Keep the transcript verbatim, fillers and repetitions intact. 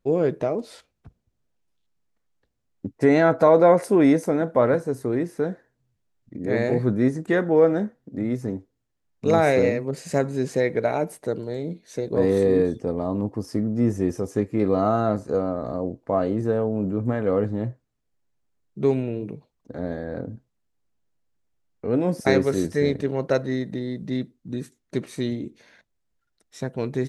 Pô, e tal. Tem a tal da Suíça, né? Parece a Suíça, é? E o povo É. dizem que é boa, né? Dizem. Não Lá é, sei. você sabe dizer se é grátis também, se é igual ao É, SUS. tá lá eu não consigo dizer. Só sei que lá a- o país é um dos melhores, né? Do mundo. É, eu não Aí sei você se, tem, se... tem vontade de, de, de, de tipo, se, se acontecer